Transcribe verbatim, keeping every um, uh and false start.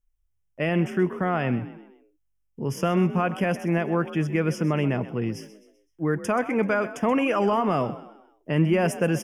and true crime. Will some podcasting network just give us some money now, please? We're talking about Tony Alamo. And yes, that is